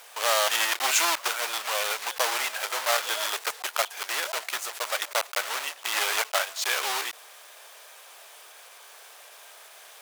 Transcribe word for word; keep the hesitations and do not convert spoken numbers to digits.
لوجود المطورين هذوما للتطبيقات هذه، دونك يلزم فما اطار قانوني يقع انشاؤه.